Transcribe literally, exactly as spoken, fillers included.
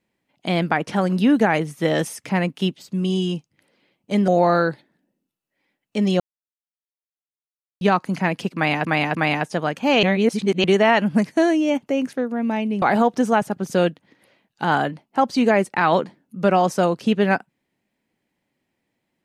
And by telling you guys this kind of keeps me in the more in the y'all can kind of kick my ass, my ass, my ass of like, hey, did they do that? And I'm like, oh yeah, thanks for reminding me. I hope this last episode uh, helps you guys out, but also keep it